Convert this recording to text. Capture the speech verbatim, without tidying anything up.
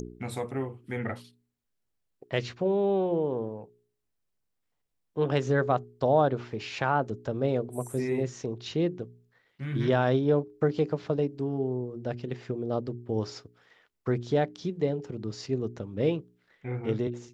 Não, só pra eu lembrar. É tipo um, um reservatório fechado também, alguma coisa Sei. nesse sentido. E Uhum. aí, eu, por que que eu falei do, daquele filme lá do Poço? Porque aqui dentro do silo também, Aham. eles